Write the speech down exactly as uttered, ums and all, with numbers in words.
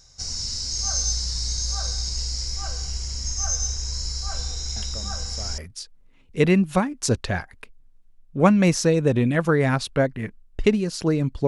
On the sides. It invites attack. One may say that in every aspect it pitilessly employs